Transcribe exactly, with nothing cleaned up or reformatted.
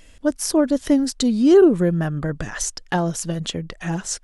"What sort of things do you remember best?" Alice ventured to ask.